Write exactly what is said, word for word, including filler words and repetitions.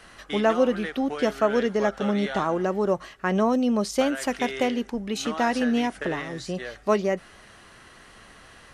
Un lavoro di tutti a favore della comunità, un lavoro anonimo senza cartelli pubblicitari né applausi. Voglia